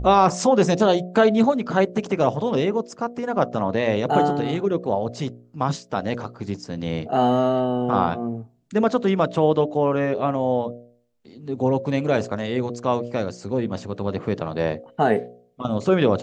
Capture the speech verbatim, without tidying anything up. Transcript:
ああ、そうですね。ただ一回日本に帰ってきてからほとんど英語使っていなかったので、やっぱりちょっと英語あ力は落ちましたね、確実に。あ、はい。あで、まあちょっと今ちょうどこれ、あの、ご、ろくねんぐらいですかね、英語使う機会がすごい今仕事場で増えたので、あ、はい。あの、そういう意味では